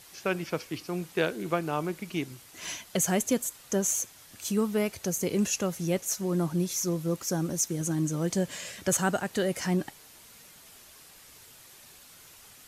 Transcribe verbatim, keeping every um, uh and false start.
ist dann die Verpflichtung der Übernahme gegeben. Es heißt jetzt, dass CureVac, dass der Impfstoff jetzt wohl noch nicht so wirksam ist, wie er sein sollte. Das habe aktuell keinen